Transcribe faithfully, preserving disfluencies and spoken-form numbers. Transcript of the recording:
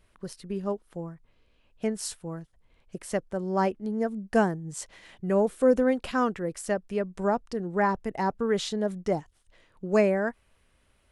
was to be hoped for. Henceforth, except the lightning of guns, no further encounter except the abrupt and rapid apparition of death, where,